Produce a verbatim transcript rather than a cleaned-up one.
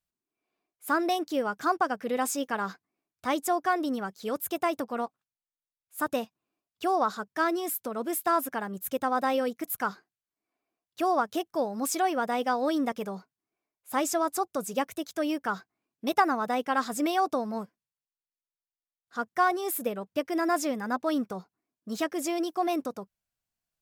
さん連休は寒波が来るらしいから体調管理には気をつけたいところ。さて、今日はハッカーニュースとロブスターズから見つけた話題をいくつか。今日は結構面白い話題が多いんだけど、最初はちょっと自虐的というかメタな話題から始めようと思う。ハッカーニュースでろっぴゃくななじゅうななポイント、にひゃくじゅうにコメントと